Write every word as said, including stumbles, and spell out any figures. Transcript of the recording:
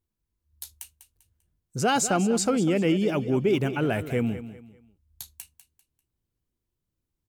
Za a samu sauyin yanayi a gobe idan Allah ya kai mu.